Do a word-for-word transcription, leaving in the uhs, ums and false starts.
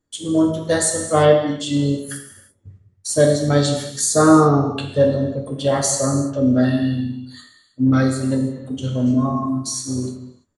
muito dessa vibe de séries mais de ficção, que tem um pouco de ação também, mais ali um pouco de romance.